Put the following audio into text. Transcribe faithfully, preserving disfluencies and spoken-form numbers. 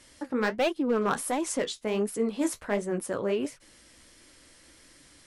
My baby will not say such things in his presence, at least.